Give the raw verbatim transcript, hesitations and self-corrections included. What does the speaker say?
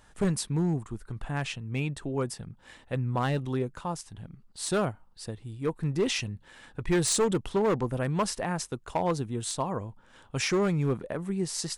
Prince, moved with compassion, made towards him, and mildly accosted him. "Sir," said he, "your condition appears so deplorable that I must ask the cause of your sorrow, assuring you of every assistance